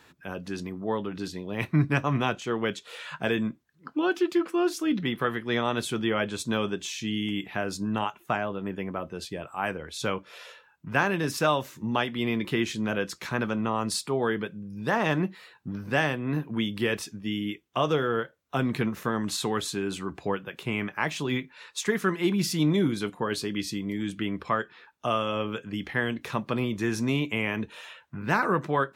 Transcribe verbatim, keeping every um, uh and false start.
uh, Disney World or Disneyland. I'm not sure which. I didn't watch it too closely, to be perfectly honest with you. I just know that she has not filed anything about this yet either. So that in itself might be an indication that it's kind of a non-story. But then, then we get the other unconfirmed sources report that came actually straight from A B C News. Of course, A B C News being part of the parent company, Disney. And that report